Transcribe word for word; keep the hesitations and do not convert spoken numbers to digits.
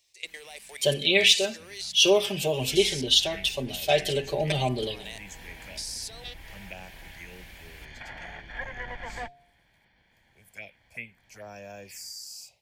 Ten eerste, zorgen voor een vliegende start van de feitelijke onderhandelingen. We've got pink dry ice.